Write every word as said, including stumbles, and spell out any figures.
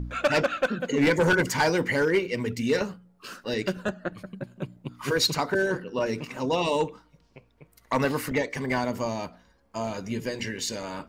Have, have you ever heard of Tyler Perry and Medea? Like Chris Tucker? Like, hello. I'll never forget coming out of uh, uh, the Avengers uh,